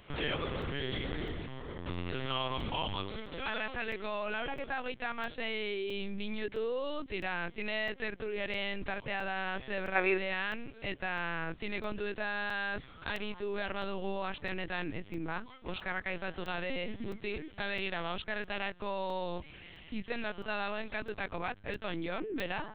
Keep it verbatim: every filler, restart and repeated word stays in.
Arratsaldeko laurak eta hogeita hamasei minutu, tira, zine tertuliaren tartea da Zebrabidean, eta zine kontuetaz aritu behar badugu aste honetan ezin ba, Oskarrak aipatu gabe utzi, alegira ba, Oskarretarako izendatuta dagoen kantutako bat, Elton John, bera,